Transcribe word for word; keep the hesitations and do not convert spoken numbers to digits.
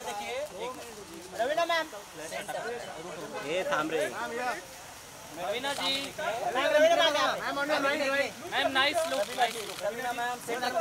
Raveena ma'am ये थाम रहे रवीना जी ma'am nice look Raveena ma'am